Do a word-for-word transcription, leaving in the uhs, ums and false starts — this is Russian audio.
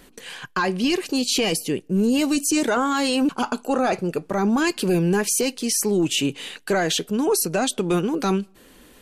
А верхней частью не вытираем, а аккуратненько промакиваем на всякий случай краешек носа, да, чтобы, ну, там...